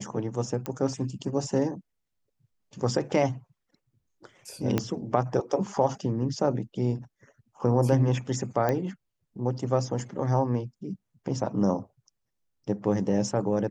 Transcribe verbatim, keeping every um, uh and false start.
escolhi você porque eu senti que você, que você quer. E aí Sim, isso bateu tão forte em mim, sabe? Que foi uma das sim, minhas principais motivações para eu realmente pensar, não, depois dessa agora